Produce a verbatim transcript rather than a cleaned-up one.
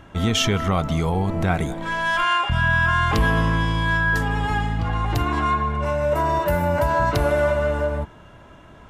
یش رادیو دری.